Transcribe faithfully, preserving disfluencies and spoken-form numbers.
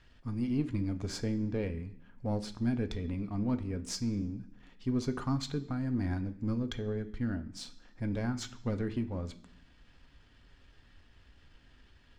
On the evening of the same day, whilst meditating on what he had seen, he was accosted by a man of military appearance, and asked whether he was